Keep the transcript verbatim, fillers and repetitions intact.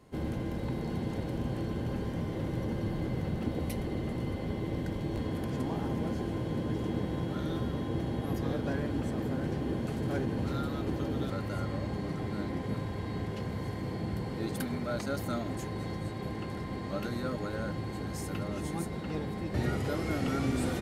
برچستم حالا یا باید اصطلاح چیز گرفته من